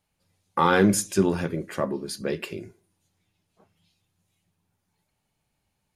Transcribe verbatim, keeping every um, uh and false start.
I'm still having trouble with baking.